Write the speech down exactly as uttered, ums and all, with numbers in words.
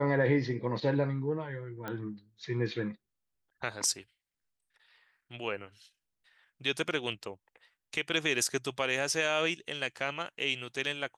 van a elegir sin conocerla ninguna, yo igual Sydney Sweeney. Ajá, sí. Bueno, yo te pregunto, ¿qué prefieres? ¿Que tu pareja sea hábil en la cama e inútil en la